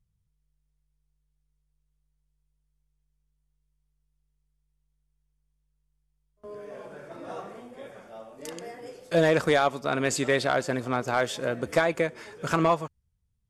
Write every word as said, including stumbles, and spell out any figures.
Een hele goede avond aan de mensen die deze uitzending vanuit huis uh, bekijken. We gaan hem over.